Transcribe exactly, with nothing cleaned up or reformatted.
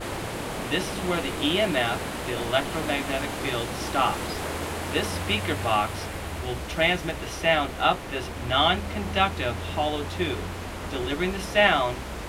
This is where the E M F, the electromagnetic field, stops. This speaker box will transmit the sound up this non-conductive hollow tube, delivering the sound